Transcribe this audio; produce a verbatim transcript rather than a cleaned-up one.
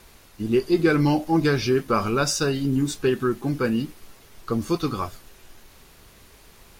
Il est également engagé par l'Asahi Newspaper Company comme photographe.